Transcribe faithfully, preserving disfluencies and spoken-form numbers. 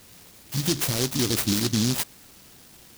Diese Zeit ihres Lebens